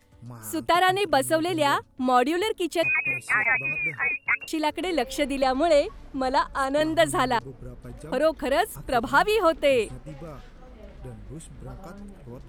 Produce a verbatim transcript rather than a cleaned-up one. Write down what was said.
सुताराने बसवलेल्या modular kitchen लाकडे लक्ष दिल्यामुळे मला आनंद झाला. खरोखरच प्रभावी होते.